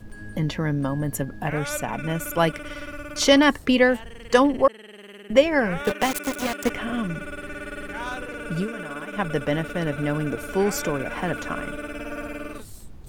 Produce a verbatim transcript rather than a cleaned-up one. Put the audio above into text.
interim moments of utter sadness, like, chin up, Peter, don't worry, there, the best is yet to come. You and I have the benefit of knowing the full story ahead of time.